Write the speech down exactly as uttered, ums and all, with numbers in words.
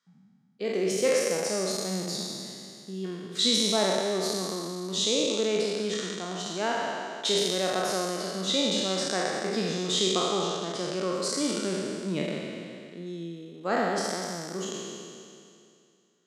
Это весь текст на целую страницу. И в жизни Вари появилось много мышей благодаря этим книжкам, потому что я, честно говоря, подсела на этих мышей, начала искать таких же мышей, похожих на тех героев из книг, но нет. И Варя есть разные игрушки.